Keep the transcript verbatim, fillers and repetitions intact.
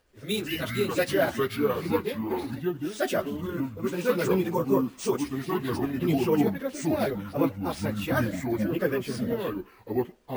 В Минске наш день зачат. Где, где? Где, где? Зачат. Вы что, не знаете, наш знаменитый город Сочи? Вы что, не знаете, наш знаменитый город Сочи? А вот Сочи никогда не знаю. А вот